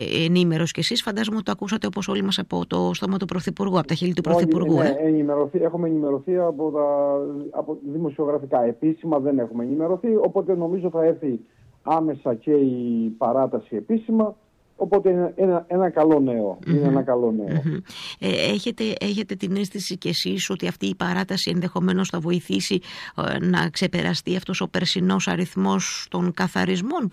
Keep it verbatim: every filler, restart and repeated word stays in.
ενήμερος κι εσείς, φαντάζομαι το ακούσατε όπως όλοι μας από το στόμα του Πρωθυπουργού, από τα χείλη του Πρωθυπουργού. Όχι, ναι, ε? ενημερωθεί, έχουμε ενημερωθεί από τα από δημοσιογραφικά. Επίσημα δεν έχουμε ενημερωθεί, οπότε νομίζω θα έρθει άμεσα και η παράταση επίσημα. Οπότε είναι ένα, ένα καλό νέο. Mm-hmm. Είναι ένα καλό νέο. Mm-hmm. Ε, έχετε, έχετε την αίσθηση κι εσείς ότι αυτή η παράταση ενδεχομένως θα βοηθήσει ε, να ξεπεραστεί αυτός ο περσινός αριθμός των καθαρισμών